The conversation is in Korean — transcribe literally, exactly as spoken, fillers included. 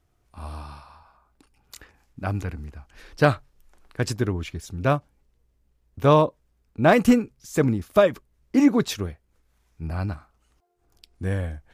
아, 남다릅니다. 자, 같이 들어보시겠습니다. The 천구백칠십오, 천구백칠십오의 나나. 네,